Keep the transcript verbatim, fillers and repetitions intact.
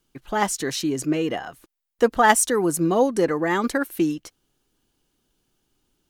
plaster she is made of. The plaster was molded around her feet